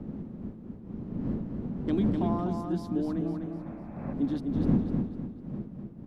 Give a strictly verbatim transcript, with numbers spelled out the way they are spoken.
Can we pause this morning and just, and just,